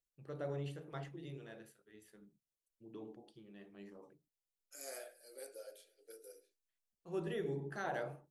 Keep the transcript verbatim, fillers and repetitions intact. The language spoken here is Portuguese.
um protagonista masculino, né? Dessa vez mudou um pouquinho, né? Mais jovem. É, é verdade, é verdade. Rodrigo, cara,